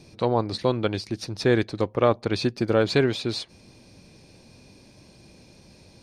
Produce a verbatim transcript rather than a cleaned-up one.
ta omandas Londonist litsentseeritud operaatori City Drive Services.